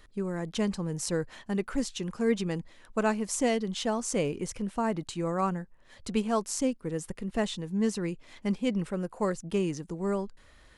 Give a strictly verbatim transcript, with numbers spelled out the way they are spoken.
You are a gentleman, sir, and a Christian clergyman. What I have said and shall say is confided to your honour, to be held sacred as the confession of misery, and hidden from the coarse gaze of the world.